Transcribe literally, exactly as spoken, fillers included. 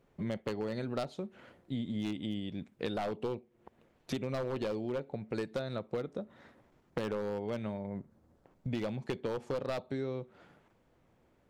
me pegó en el brazo y, y, y el auto tiene una bolladura completa en la puerta, pero bueno, digamos que todo fue rápido.